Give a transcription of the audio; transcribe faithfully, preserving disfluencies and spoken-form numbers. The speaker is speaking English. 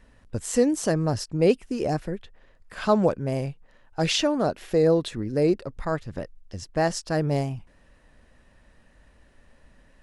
But since I must make the effort, come what may, I shall not fail to relate a part of it as best I may.